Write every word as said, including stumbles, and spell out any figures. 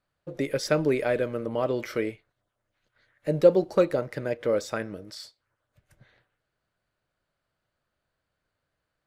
the assembly item in the model tree and double-click on Connector Assignments.